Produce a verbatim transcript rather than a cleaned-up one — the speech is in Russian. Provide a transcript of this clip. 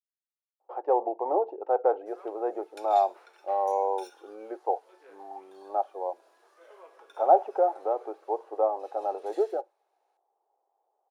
хотел бы упомянуть, это опять же, если вы зайдете на э, лицо нашего канальчика, да, то есть вот сюда на канале зайдете,